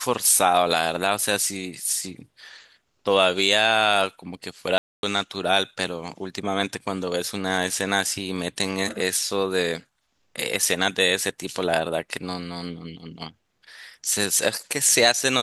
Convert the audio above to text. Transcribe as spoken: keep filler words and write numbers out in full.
forzado, la verdad. O sea, si, si todavía como que fuera algo natural, pero últimamente cuando ves una escena así y meten e- eso de eh, escenas de ese tipo, la verdad que no, no, no, no, no. Se- es que se hace